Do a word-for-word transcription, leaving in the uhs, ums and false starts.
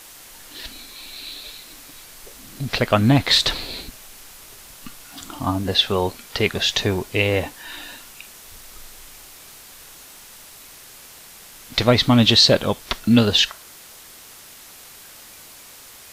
And click on next, and this will take us to a device manager setup. Another